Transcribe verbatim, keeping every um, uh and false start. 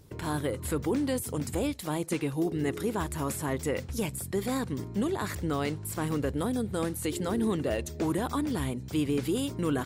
Paare für bundes- und weltweite gehobene Privathaushalte. Jetzt bewerben null acht neun zwei neun neun neun null null null oder online w w w punkt null